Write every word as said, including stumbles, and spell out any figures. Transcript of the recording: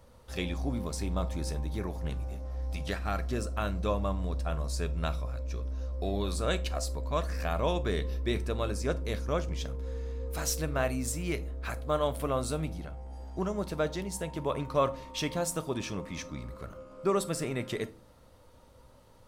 خیلی خوبی واسه من توی زندگی رخ نمیده. دیگه هرگز اندامم متناسب نخواهد شد. اوضاع کسب و کار خرابه، به احتمال زیاد اخراج میشم. فصل مریضیه، حتما آنفولانزا میگیرم. اونا متوجه نیستن که با این کار شکست خودشونو پیشگویی میکنم. درست مثل اینه که ات...